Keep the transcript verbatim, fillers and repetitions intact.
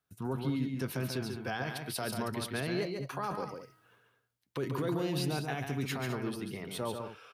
rookie defensive backs besides Marcus May? Yeah, probably. But Greg Williams is not actively trying to lose the game. So